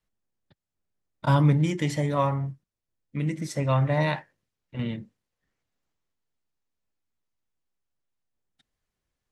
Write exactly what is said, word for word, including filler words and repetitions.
À, mình đi từ Sài Gòn, mình đi từ Sài Gòn ra. Ừ.